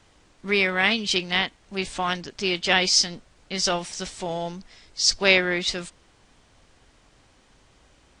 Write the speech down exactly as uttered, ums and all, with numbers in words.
rearranging that, we find that the adjacent is of the form square root of